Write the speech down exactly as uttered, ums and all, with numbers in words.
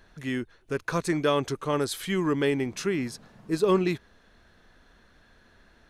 argue that cutting down Turkana's few remaining trees is only